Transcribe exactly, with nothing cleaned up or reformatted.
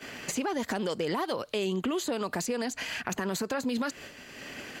se iba dejando de lado e incluso en ocasiones hasta nosotras mismas